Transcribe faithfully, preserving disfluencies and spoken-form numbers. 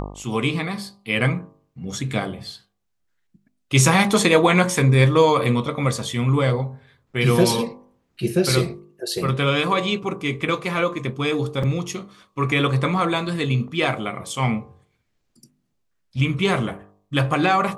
sus orígenes eran musicales. Quizás esto sería bueno extenderlo en otra conversación luego, Quizás sí, pero, quizás sí, pero, quizás sí. pero te lo dejo allí porque creo que es algo que te puede gustar mucho, porque de lo que estamos hablando es de limpiar la razón, limpiarla. Las palabras